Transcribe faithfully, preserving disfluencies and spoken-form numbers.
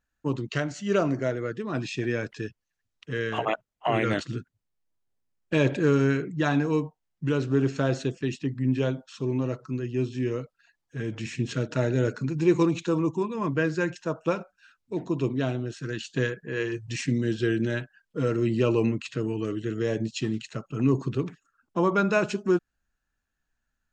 Anladım. Kendisi İranlı galiba değil mi Ali Şeriatı? Ee, A- öyle Aynen. hatırlı. Evet, e, yani o biraz böyle felsefe, işte güncel sorunlar hakkında yazıyor, e, düşünsel tarihler hakkında. Direkt onun kitabını okumadım ama benzer kitaplar okudum. Yani mesela işte e, düşünme üzerine Irving Yalom'un kitabı olabilir veya Nietzsche'nin kitaplarını okudum. Ama ben daha çok böyle